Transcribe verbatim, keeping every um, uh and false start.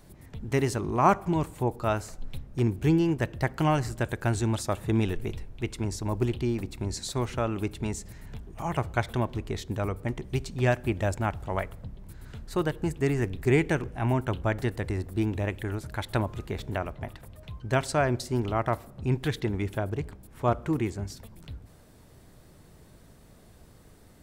there is a lot more focus in bringing the technologies that the consumers are familiar with, which means mobility, which means social, which means a lot of custom application development, which E R P does not provide. So that means there is a greater amount of budget that is being directed to custom application development. That's why I'm seeing a lot of interest in vFabric for two reasons.